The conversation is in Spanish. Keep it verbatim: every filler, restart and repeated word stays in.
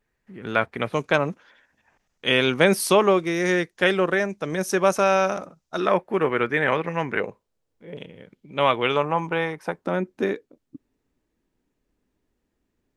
las que no son canon. El Ben Solo, que es Kylo Ren, también se pasa al lado oscuro, pero tiene otro nombre. Oh. Eh, no me acuerdo el nombre exactamente.